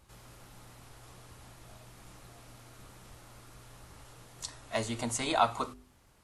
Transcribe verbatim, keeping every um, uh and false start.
As you can see, I put